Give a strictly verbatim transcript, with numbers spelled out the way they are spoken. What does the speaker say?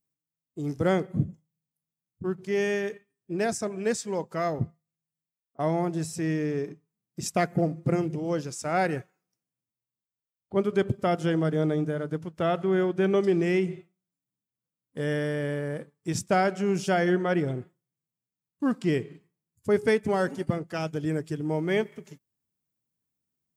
em branco, porque nessa, nesse local onde se está comprando hoje essa área, quando o deputado Jair Mariano ainda era deputado, eu denominei é, Estádio Jair Mariano. Por quê? Foi feita uma arquibancada ali naquele momento, que